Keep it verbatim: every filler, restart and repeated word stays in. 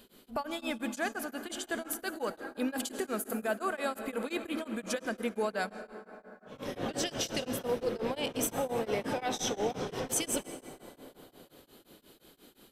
Выполнение бюджета за две тысячи четырнадцатый год. Именно в две тысячи четырнадцатом году район впервые принял бюджет на три года. Бюджет две тысячи четырнадцатого года мы исполнили хорошо. Все